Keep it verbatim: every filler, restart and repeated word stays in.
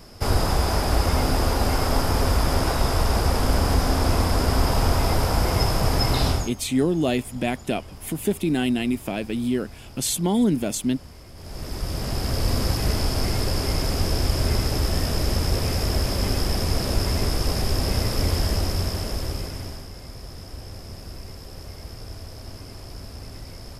It's your life backed up for fifty-nine ninety-five a year. A small investment,